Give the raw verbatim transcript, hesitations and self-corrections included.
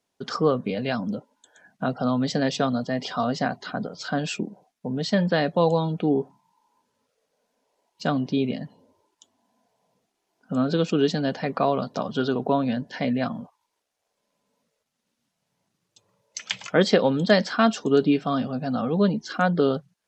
特别亮的啊，可能我们现在需要呢再调一下它的参数。我们现在曝光度降低一点，可能这个数值现在太高了，导致这个光源太亮了。而且我们在擦除的地方也会看到，如果你擦的